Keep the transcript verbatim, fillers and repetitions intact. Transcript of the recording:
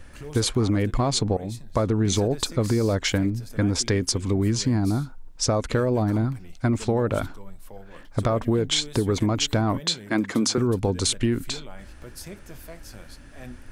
This was made possible by the result of the election in the states of Louisiana, South Carolina, and Florida, about which there was much doubt and considerable dispute.